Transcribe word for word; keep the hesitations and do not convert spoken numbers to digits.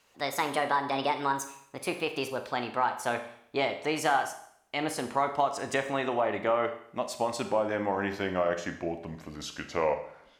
the same Joe Biden, Danny Gatton ones, the two fifties were plenty bright. So yeah, these are Emerson Pro Pots are definitely the way to go. Not sponsored by them or anything, I actually bought them for this guitar.